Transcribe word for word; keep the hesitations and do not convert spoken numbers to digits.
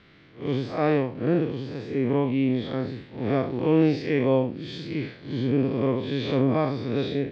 Ayo, ego i, ego i, ego i,